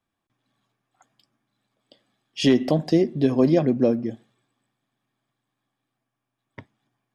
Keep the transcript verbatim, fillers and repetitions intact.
J'ai tenté de relire le blog.